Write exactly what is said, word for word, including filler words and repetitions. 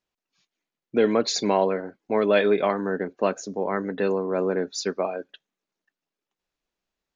Their much smaller, more lightly armoured and flexible armadillo relatives survived.